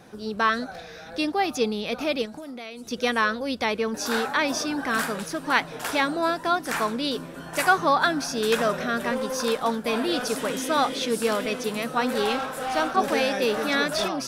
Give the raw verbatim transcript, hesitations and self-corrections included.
疑问。经过一年的体能训练，一家人为台中市爱心家园出发，行满九十公里。十九号暗时，落脚嘉义市王殿里一会所，受到热情的欢迎。全国会弟兄唱